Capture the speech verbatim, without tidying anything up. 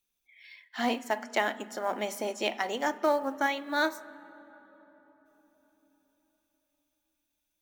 はい、さくちゃん、いつもメッセージありがとうございます。